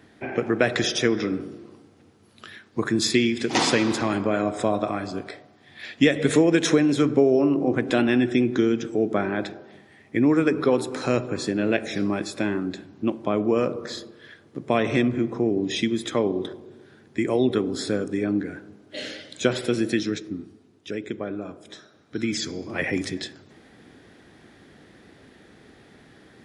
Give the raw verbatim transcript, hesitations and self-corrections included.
But Rebekah's children were conceived at the same time by our father Isaac. Yet before the twins were born or had done anything good or bad, in order that God's purpose in election might stand, not by works, but by him who calls, she was told, the older will serve the younger. Just as it is written, Jacob I loved, but Esau I hated.